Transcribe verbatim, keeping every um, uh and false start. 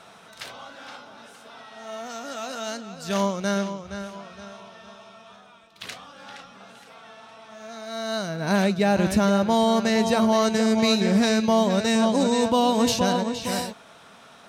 جانم اگر تمام جهان میهمان او باشد